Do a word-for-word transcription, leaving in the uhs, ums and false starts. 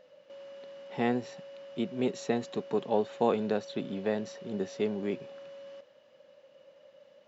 Hence, it made sense to put all four industry events in the same week.